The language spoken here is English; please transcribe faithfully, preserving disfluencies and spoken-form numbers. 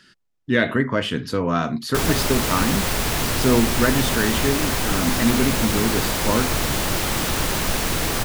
Yeah, great question. So um, certainly still time. So registration, um, anybody can go to Spark